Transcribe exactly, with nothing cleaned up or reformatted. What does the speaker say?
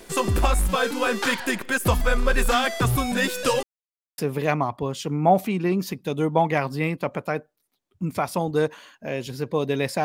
und passt, weil du ein Big Dick bist, auch wenn man dir sagt, dass du nicht dumm. C'est vraiment pas. Mon feeling, c'est que tu as deux bons gardiens, tu as peut-être une façon de, euh, je sais pas, de laisser